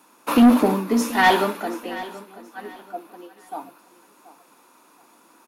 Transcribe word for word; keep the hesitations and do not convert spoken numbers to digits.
In quote, this album contains unaccompanied songs.